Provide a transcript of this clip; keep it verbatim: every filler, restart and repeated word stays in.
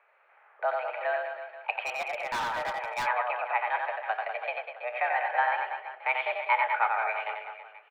Those include activities in office and networking professionals with facilities, virtual learning, friendship, and cooperation.